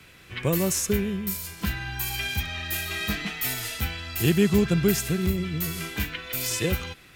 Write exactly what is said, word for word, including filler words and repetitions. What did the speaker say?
полосы, и бегут быстрее всех